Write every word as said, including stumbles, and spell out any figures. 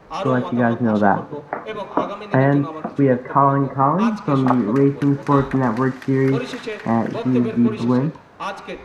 So let you guys know that. And we have Colin Collins from the Racing Sports Network series at G B Blimp.